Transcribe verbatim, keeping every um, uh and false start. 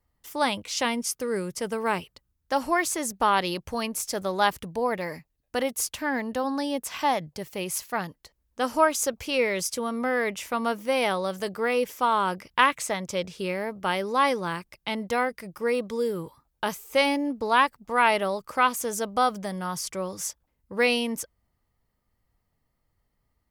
Flank shines through to the right. The horse's body points to the left border, but it's turned only its head to face front. The horse appears to emerge from a veil of the gray fog, accented here by lilac and dark gray-blue. A thin black bridle crosses above the nostrils, reins